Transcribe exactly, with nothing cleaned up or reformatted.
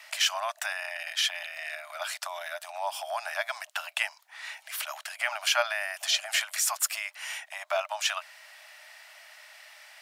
כישרונות שהוא הלך איתו עד יומו האחרון, היה גם מתרגם נפלא. הוא תרגם למשל את השירים של ויסוצקי באלבום של...